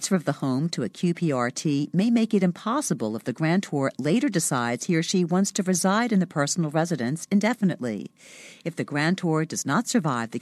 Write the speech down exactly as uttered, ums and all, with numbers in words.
transfer of the home to a Q P R T may make it impossible if the grantor later decides he or she wants to reside in the personal residence indefinitely. If the grantor does not survive the